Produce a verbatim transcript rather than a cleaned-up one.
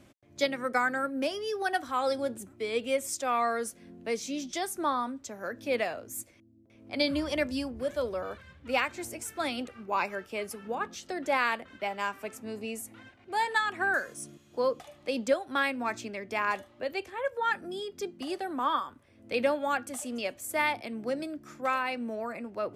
Jennifer Garner may be one of Hollywood's biggest stars, but she's just mom to her kiddos. In a new interview with Allure, the actress explained why her kids watch their dad, Ben Affleck's movies, but not hers. Quote, "They don't mind watching their dad, but they kind of want me to be their mom. They don't want to see me upset, and women cry more in what